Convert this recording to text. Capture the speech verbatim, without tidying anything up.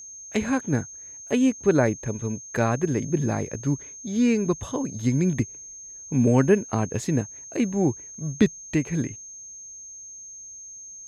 ꯑꯩꯍꯥꯛꯅ ꯑꯌꯦꯛꯄ ꯂꯥꯏ ꯊꯝꯐꯝ ꯀꯥꯗ ꯂꯩꯕ ꯂꯥꯏ ꯑꯗꯨ ꯌꯦꯡꯕ ꯐꯥꯎ ꯌꯦꯡꯅꯤꯡꯗꯦ; ꯃꯣꯗꯔꯟ ꯑꯥꯔꯠ ꯑꯁꯤꯅ ꯑꯩꯕꯨ ꯕꯤꯠ ꯇꯦꯛꯍꯜꯂꯤ ꯫